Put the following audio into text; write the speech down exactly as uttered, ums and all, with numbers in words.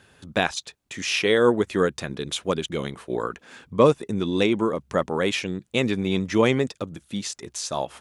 Best to share with your attendants what is going forward, both in the labor of preparation and in the enjoyment of the feast itself.